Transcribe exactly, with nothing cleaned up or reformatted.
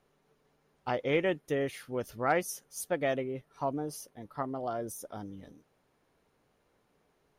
I ate a dish with rice, spaghetti, hummus and caramelized onion.